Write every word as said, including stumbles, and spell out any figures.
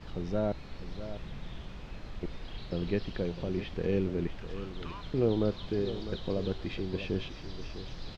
חזק, חזק. אנרגטיקה יוכל להשתעל ולהשתעל לעומת יכולה בת תשעים ושש.